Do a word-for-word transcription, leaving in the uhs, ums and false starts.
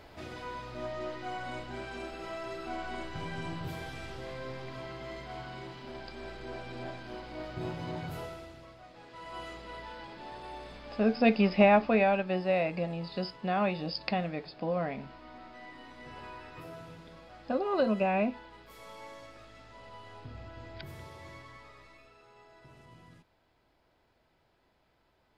So it looks like he's halfway out of his egg, and he's just, now he's just kind of exploring. Hello, little guy.